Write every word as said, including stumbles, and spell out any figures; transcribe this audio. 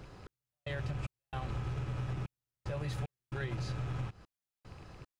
air temperature down to at least forty degrees.